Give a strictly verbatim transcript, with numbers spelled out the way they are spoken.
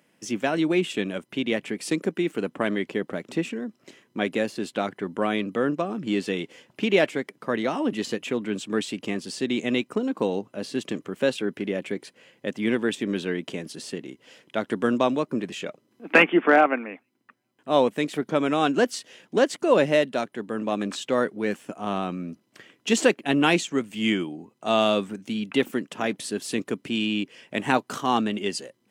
is evaluation of pediatric syncope for the primary care practitioner. My guest is Doctor Brian Birnbaum. He is a pediatric cardiologist at Children's Mercy Kansas City and a clinical assistant professor of pediatrics at the University of Missouri Kansas City. Doctor Birnbaum, welcome to the show. Thank you for having me. Oh, thanks for coming on. Let's let's go ahead, Doctor Birnbaum, and start with um, just a, a nice review of the different types of syncope and how common is it?